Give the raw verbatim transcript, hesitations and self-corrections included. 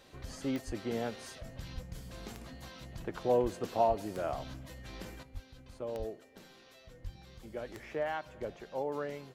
seats against to close the posi valve. So you got your shaft, you got your O-ring,